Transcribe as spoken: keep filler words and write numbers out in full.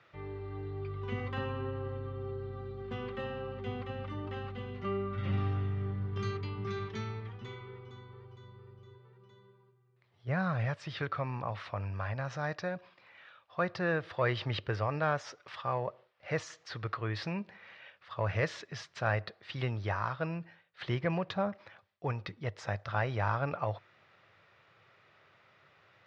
Ja, herzlich willkommen auch von meiner Seite. Heute freue ich mich besonders, Frau Hess zu begrüßen. Frau Hess ist seit vielen Jahren Pflegemutter und jetzt seit drei Jahren auch